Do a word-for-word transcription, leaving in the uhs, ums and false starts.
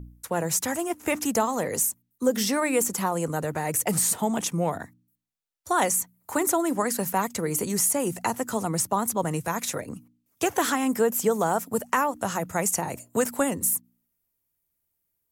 sweater starting at fifty dollars, luxurious Italian leather bags, and so much more. Plus, Quince only works with factories that use safe, ethical, and responsible manufacturing. Get the high-end goods you'll love without the high price tag with Quince.